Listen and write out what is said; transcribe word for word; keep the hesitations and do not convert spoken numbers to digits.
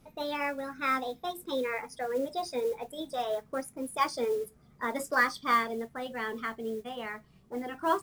There we'll have a face painter, a strolling magician, a D J, of course concessions, uh, the splash pad and the playground happening there. And then across